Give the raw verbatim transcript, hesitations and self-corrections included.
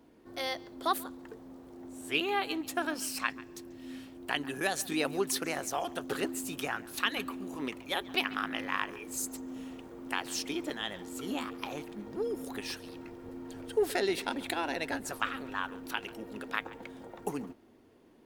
Äh, Poffer. Sehr interessant. Dann gehörst du ja wohl zu der Sorte Prinz, die gern Pfannekuchen mit Erdbeermarmelade isst. Das steht in einem sehr alten Buch geschrieben. Zufällig habe ich gerade eine ganze Wagenladung Pfannekuchen gepackt. Und